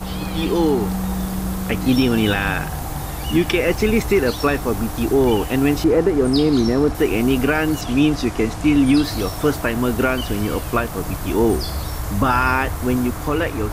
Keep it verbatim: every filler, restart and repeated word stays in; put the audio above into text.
B T O. I kidding only lah. You can actually still apply for B T O, and when she added your name, you never take any grants, means you can still use your first timer grants when you apply for B T O. But when you collect your